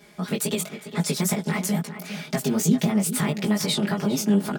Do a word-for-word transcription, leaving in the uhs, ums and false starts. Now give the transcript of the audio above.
Auch witzig ist, hat sich ja Seltenheitswert, dass die Musik eines zeitgenössischen Komponisten von